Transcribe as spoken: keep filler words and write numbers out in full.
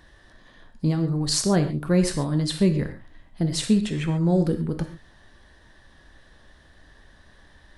The younger was slight and graceful in his figure, and his features were molded with the